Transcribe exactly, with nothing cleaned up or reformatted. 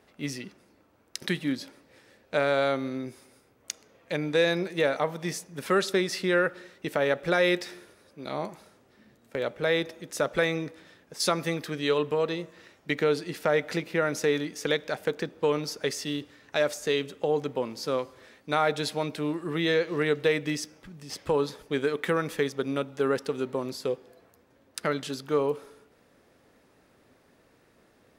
easy to use. Um, and then, yeah, of this, the first phase here, if I apply it, no, if I apply it, it's applying something to the whole body, because if I click here and say select affected bones, I see I have saved all the bones. So now I just want to re re-update this, this pose with the current phase, but not the rest of the bones. So I will just go